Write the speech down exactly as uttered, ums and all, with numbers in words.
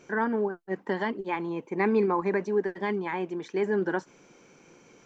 وتغني، يعني تنمي الموهبة دي وتغني عادي، مش لازم دراسة